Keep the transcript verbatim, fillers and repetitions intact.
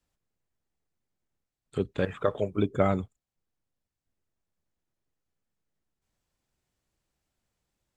Até ficar complicado.